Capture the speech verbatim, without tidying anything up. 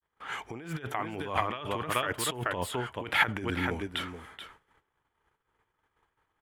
ونزلت على المظاهرات ورفعت صوتها وتحدد الموت.